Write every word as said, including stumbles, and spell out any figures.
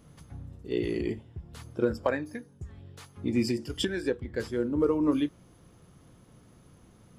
eh, transparente y dice instrucciones de aplicación. Número uno,